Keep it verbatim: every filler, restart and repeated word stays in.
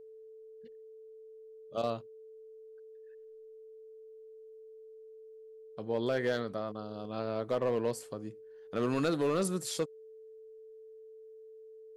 اه. طب والله جامد، انا انا هجرب الوصفة دي. انا بالمناسبة، بمناسبة الشطة